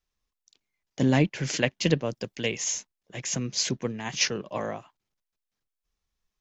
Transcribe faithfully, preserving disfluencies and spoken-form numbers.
The light reflected about the place like some supernatural aura.